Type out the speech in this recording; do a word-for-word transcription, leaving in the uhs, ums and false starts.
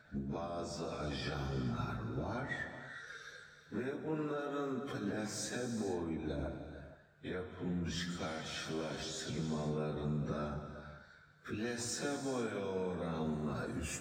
bazı ajanlar var ve bunların plaseboyla yapılmış karşılaştırmalarında plaseboya oranla üst